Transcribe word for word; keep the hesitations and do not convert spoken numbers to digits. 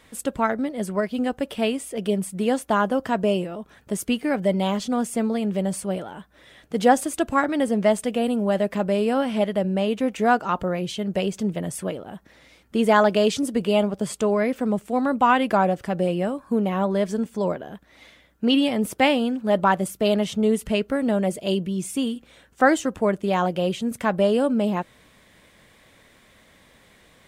This department is working up a case against Diosdado Cabello, the Speaker of the National Assembly in Venezuela. The Justice Department is investigating whether Cabello headed a major drug operation based in Venezuela. These allegations began with a story from a former bodyguard of Cabello, who now lives in Florida. Media in Spain, led by the Spanish newspaper known as A B C, first reported the allegations Cabello may have